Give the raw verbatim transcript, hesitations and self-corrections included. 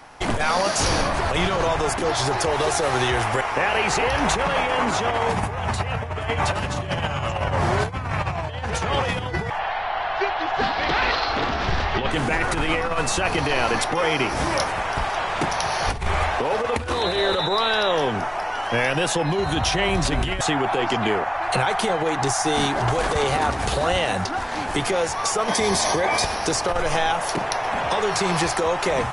Balance. Well, you know what all those coaches have told us over the years, Brent. And he's into the end zone for a Tampa Bay touchdown. Antonio. Looking back to the air on second down. It's Brady. Over the middle here to Brown. And this will move the chains again. See what they can do. And I can't wait to see what they have planned. Because some teams script to start a half. Other teams just go, okay,